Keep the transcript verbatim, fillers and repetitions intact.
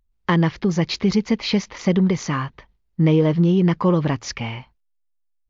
a naftu za čtyřicet šest sedmdesát, nejlevněji na Kolovratské.